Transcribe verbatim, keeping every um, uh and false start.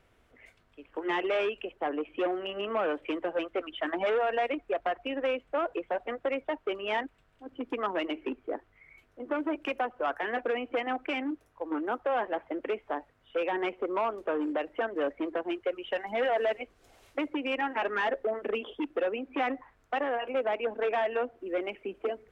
que fue una ley que establecía un mínimo de doscientos veinte millones de dólares, y a partir de eso esas empresas tenían muchísimos beneficios. Entonces, ¿qué pasó? Acá en la provincia de Neuquén, como no todas las empresas llegan a ese monto de inversión de doscientos veinte millones de dólares, decidieron armar un RIGI provincial para darle varios regalos y beneficios